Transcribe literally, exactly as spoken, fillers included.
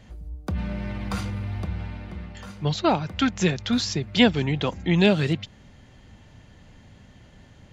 Bonsoir à toutes et à tous et bienvenue dans Une heure et l'épisode.